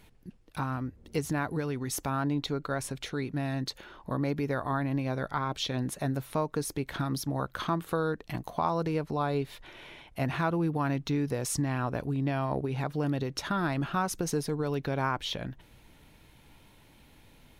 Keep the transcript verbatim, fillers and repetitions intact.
um, is not really responding to aggressive treatment, or maybe there aren't any other options, and the focus becomes more comfort and quality of life. And how do we want to do this now that we know we have limited time? Hospice is a really good option.